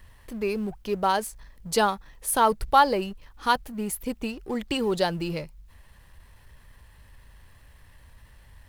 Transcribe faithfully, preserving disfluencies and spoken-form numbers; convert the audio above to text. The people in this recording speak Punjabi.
ਦੇ ਮੁੱਕੇਬਾਜ਼ ਜਾਂ ਸਾਊਥਪਾ ਲਈ ਹੱਥ ਦੀ ਸਥਿਤੀ ਉਲਟੀ ਹੋ ਜਾਂਦੀ ਹੈ।